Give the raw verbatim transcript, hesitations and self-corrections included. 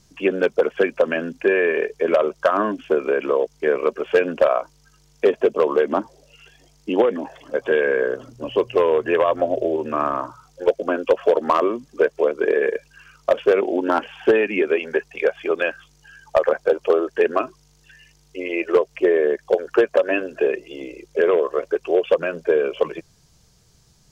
entiende perfectamente el alcance de lo que representa este problema. Y bueno, este, nosotros llevamos una, un documento formal después de hacer una serie de investigaciones al respecto del tema, y lo que concretamente y pero respetuosamente solicitamos